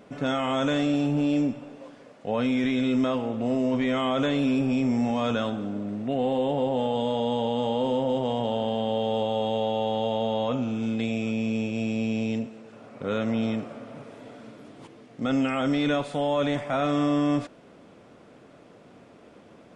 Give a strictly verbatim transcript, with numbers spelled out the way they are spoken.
عليهم غير المغضوب عليهم ولا الضالين آمين. من عمل صالحا